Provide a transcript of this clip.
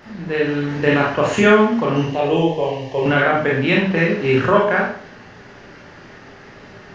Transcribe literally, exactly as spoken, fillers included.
del, de la actuación, con un talud con, con una gran pendiente y roca.